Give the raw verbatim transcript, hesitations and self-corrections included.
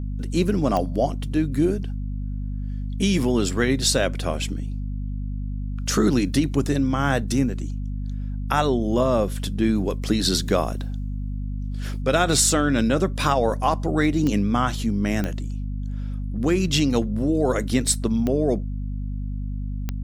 that even when I want to do good, evil is ready to sabotage me. Truly, deep within my identity, I love to do what pleases God. But I discern another power operating in my humanity, waging a war against the moral